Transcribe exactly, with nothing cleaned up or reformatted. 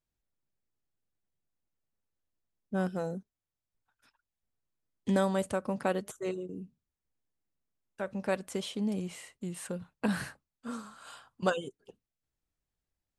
Aham. Não, mas tá com cara de ser. Tá com cara de ser chinês, isso. Mas